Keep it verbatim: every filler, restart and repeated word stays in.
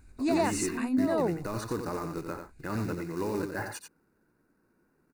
Yes, I know. Võid taaskord alandada ja anda minu loole tähtsust.